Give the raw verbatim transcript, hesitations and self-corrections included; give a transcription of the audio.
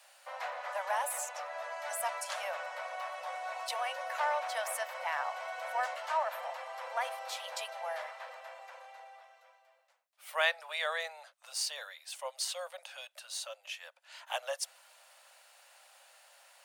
The rest is up to you. Join Karl Joseph now for a powerful, life-changing word. Friend, we are in the series From Servanthood to Sonship, and let's